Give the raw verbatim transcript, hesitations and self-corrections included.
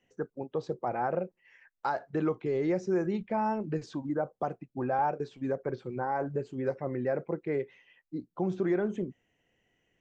este punto separar a, de lo que ellas se dedican, de su vida particular, de su vida personal, de su vida familiar, porque y construyeron su